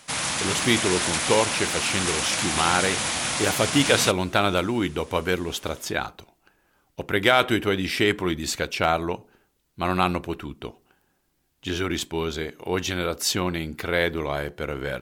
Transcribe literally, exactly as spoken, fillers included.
e lo spirito lo contorce facendolo schiumare e a fatica si allontana da lui dopo averlo straziato. Ho pregato i tuoi discepoli di scacciarlo, ma non hanno potuto. Gesù rispose: o generazione incredula e perversa.